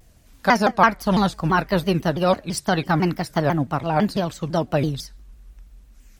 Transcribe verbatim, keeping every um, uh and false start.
Cas a part són les comarques d'interior històricament castellanoparlants i el sud del país.